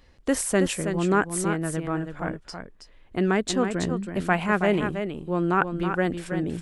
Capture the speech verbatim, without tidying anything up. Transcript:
This century, this century will not will see not another see Bonaparte, Bonaparte. And my children, and my children if I have if any, I have any will not will be rent from me.